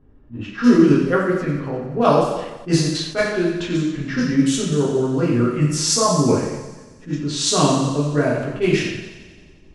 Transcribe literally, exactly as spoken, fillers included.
It is true that everything called wealth is expected to contribute sooner or later in some way to the sum of gratification.